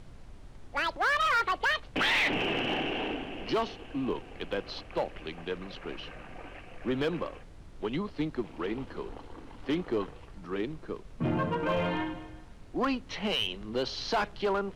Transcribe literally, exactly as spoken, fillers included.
Like water off a duck. Just look at that startling demonstration. Remember, when you think of raincoat, think of Draincoat. Retain the succulent